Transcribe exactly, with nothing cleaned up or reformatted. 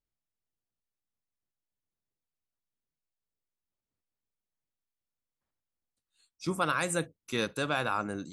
شوف، انا عايزك تبعد عن ال...